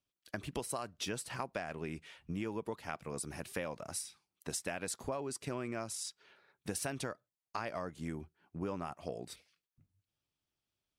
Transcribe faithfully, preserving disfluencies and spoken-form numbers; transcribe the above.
And people saw just how badly neoliberal capitalism had failed us. The status quo is killing us. The center, I argue, will not hold.